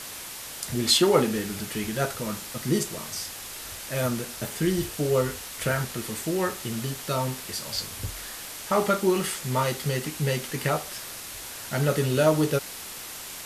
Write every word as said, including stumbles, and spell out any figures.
will surely be able to trigger that card at least once. And a three four trample for four in beatdown is awesome. Howlpack Wolf might make the cut. I'm not in love with that